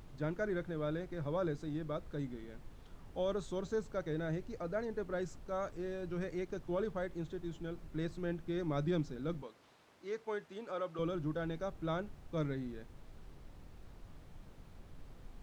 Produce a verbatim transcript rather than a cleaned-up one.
जानकारी रखने वाले के हवाले से ये बात कही गई है। और सोर्सेस का कहना है कि अदानी एंटरप्राइज का ये जो है एक क्वालिफाइड इंस्टीट्यूशनल प्लेसमेंट के माध्यम से लगभग एक पॉइंट तीन अरब डॉलर जुटाने का प्लान कर रही है।